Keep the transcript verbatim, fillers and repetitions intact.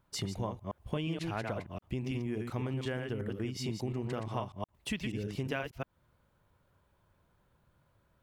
情况，欢迎查找并订阅 Common Gender 的微信公众账号，具体的添加